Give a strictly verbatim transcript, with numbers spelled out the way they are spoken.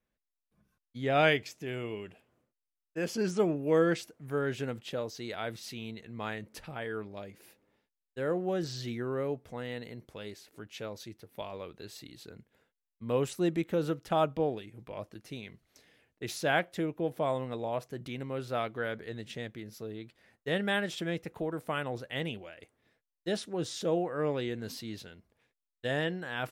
Yikes, dude. This is the worst version of Chelsea I've seen in my entire life. There was zero plan in place for Chelsea to follow this season, mostly because of Todd Boehly, who bought the team. They sacked Tuchel following a loss to Dinamo Zagreb in the Champions League, then managed to make the quarterfinals anyway. This was so early in the season. Then, after